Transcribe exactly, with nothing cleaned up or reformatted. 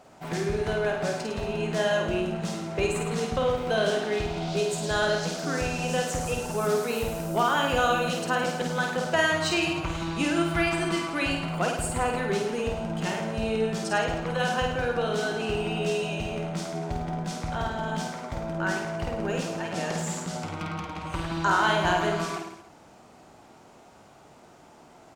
Through the repartee that we basically both agree, it's not a decree, that's an inquiry. Why are you typing like a banshee? You phrase the decree quite staggeringly. Can you type without hyperbole? Uh, I can wait, I guess. I haven't